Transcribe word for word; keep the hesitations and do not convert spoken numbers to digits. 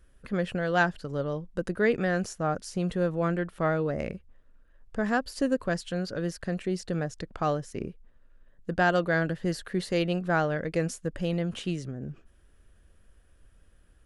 The commissioner laughed a little, but the great man's thoughts seemed to have wandered far away, perhaps to the questions of his country's domestic policy, the battleground of his crusading valor against the Panem cheesemen.